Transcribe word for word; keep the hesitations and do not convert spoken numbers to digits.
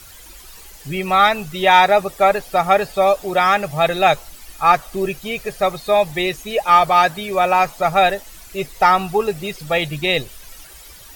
विमान दियारबकर शहरसँ उड़ान भरलक आ तुर्कीक सबसँ बेसी आबादीवला शहर इस्तांबुल दिस बढ़ि गेल।